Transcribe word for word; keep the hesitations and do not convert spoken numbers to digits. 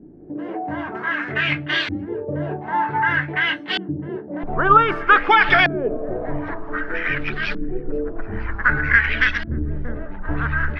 Release the Kraken!